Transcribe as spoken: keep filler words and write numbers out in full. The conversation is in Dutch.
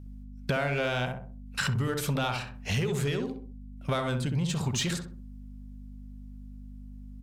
Daar uh, gebeurt vandaag heel veel, waar we natuurlijk niet zo goed zicht